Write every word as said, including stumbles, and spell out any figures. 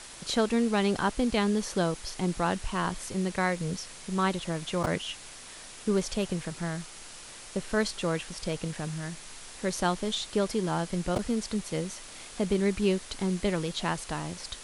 The children running up and down the slopes and broad paths in the gardens reminded her of George, who was taken from her. The first George was taken from her. Her selfish, guilty love in both instances had been rebuked and bitterly chastised.